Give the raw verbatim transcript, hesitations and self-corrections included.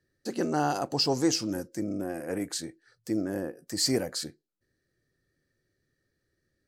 και να αποσοβήσουν την ρήξη, την, τη σύραξη.